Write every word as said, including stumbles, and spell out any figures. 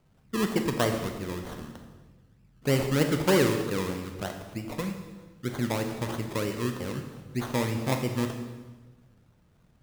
Let me get the baseball here on hand. There's no player still in the back sequence, written by Spotted Grey Eagle, responding Spotted Not